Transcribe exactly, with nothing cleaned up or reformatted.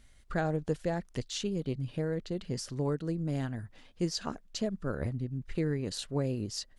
proud of the fact that she had inherited his lordly manner, his hot temper and imperious ways.